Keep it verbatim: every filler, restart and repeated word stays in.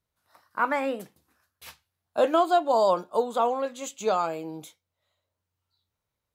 I mean, another one who's only just joined.